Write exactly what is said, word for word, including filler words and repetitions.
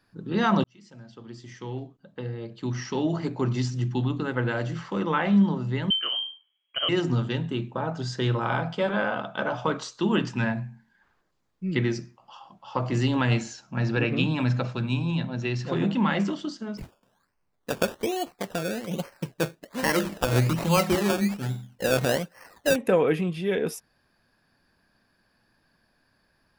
Vi a notícia, né, sobre esse show, é, que o show recordista de público, na verdade, foi lá em noventa e três, noventa e quatro, sei lá, que era, era Rod Stewart, né? Hum, Aqueles rockzinho mais, mais uhum. breguinha, mais cafoninha, mas esse foi o que Aham. mais deu sucesso. Cara, que foda, né? Aham. É, então, hoje em dia eu